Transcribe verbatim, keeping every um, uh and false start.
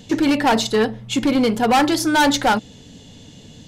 Şüpheli kaçtı. Şüphelinin tabancasından çıkan